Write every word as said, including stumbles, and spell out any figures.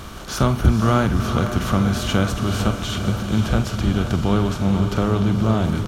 Something bright reflected from his chest with such intensity that the boy was momentarily blinded.